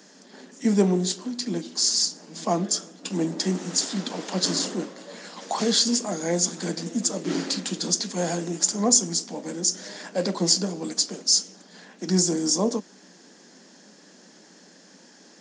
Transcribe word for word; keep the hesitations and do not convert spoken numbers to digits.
If the municipality lacks funds to maintain its fleet or purchase fuel, questions arise regarding its ability to justify hiring external service providers at a considerable expense. It is the result of